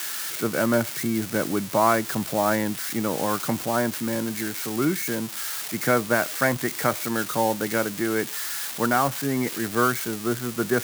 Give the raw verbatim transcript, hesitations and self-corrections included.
of M S Ps that would buy compliance, you know, or a compliance manager solution because that frantic customer called, they got to do it. We're now seeing it reverse as this is the